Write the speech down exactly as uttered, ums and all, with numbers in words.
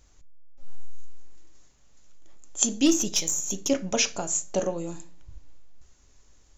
тебе сейчас секирбашка строю